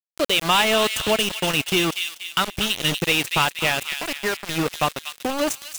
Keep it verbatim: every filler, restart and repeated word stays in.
De Mayo twenty twenty-two. I'm Pete, and in today's podcast, I want to hear from you about the coolest